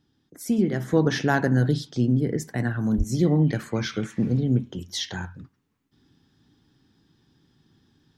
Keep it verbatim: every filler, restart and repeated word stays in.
Ziel der vorgeschlagenen Richtlinie ist eine Harmonisierung der Vorschriften in den Mitgliedstaaten.